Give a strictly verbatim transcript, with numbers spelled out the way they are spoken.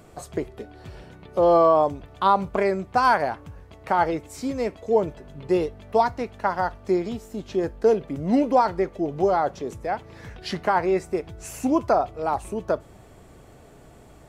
aspecte. Amprentarea care ține cont de toate caracteristicile tălpii, nu doar de curbura acestea, și care este o sută la sută